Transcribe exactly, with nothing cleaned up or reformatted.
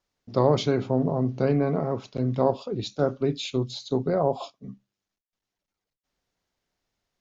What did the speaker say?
Montage von Antennen auf dem Dach ist der Blitzschutz zu beachten.